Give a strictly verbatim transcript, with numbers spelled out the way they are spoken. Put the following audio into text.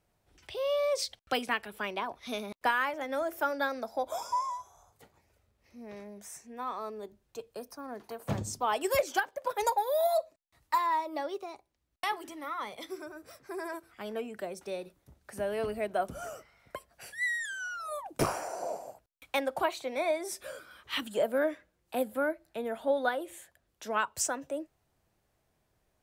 Pissed. But he's not gonna find out. Guys, I know it fell down the hole. hmm, it's not on the... It's on a different spot. You guys dropped it behind the hole? Uh, no, we didn't. Yeah, we did not. I know you guys did. Because I literally heard the... And the question is, have you ever, ever in your whole life dropped something?